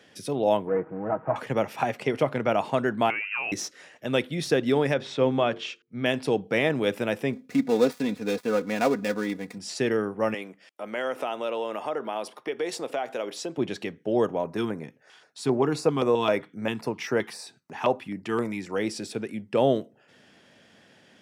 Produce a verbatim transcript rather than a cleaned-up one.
It's a long race, and we're not talking about a five K. We're talking about a hundred mile race. And like you said, you only have so much mental bandwidth. And I think people listening to this, they're like, man, I would never even consider running a marathon, let alone a hundred miles, based on the fact that I would simply just get bored while doing it. So what are some of the like mental tricks that help you during these races so that you don't